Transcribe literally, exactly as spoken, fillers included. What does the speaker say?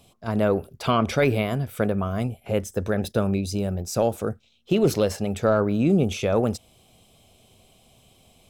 I know Tom Trahan, a friend of mine, heads the Brimstone Museum in Sulphur. He was listening to our reunion show and